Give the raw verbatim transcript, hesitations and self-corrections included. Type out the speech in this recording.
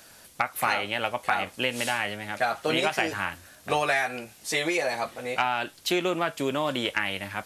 ปลั๊กไฟอย่างเงี้ยเราก็ไปเล่นไม่ได้ใช่ไหมครับตัวนี้ก็ใส่ถ่านโรแลนด์ซีรีส์อะไรครับอันนี้ชื่อรุ่นว่า Juno ดี ไอ นะครับ